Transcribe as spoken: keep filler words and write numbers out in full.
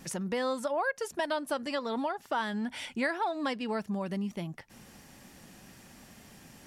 some bills, or to spend on something a little more fun, your home might be worth more than you think.